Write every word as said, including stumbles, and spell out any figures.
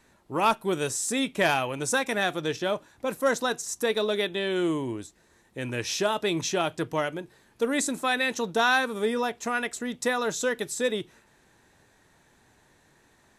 rock with a sea cow in the second half of the show, but first let's take a look at news. In the shopping shock department, the recent financial dive of electronics retailer Circuit City